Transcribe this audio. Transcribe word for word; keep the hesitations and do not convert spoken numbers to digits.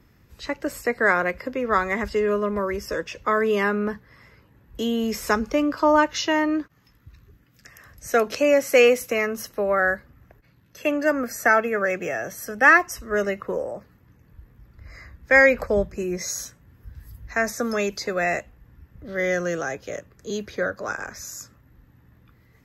Check the sticker out. I could be wrong. I have to do a little more research. R E M E something collection. So K S A stands for Kingdom of Saudi Arabia. So that's really cool. Very cool piece. Has some weight to it. Really like it. E Pure Glass.